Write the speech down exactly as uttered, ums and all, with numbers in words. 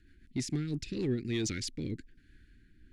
He smiled tolerantly as I spoke.